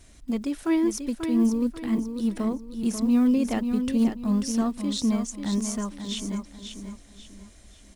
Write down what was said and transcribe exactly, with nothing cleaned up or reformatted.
The difference, the difference between good between and good evil and is merely that between unselfishness and selfishness.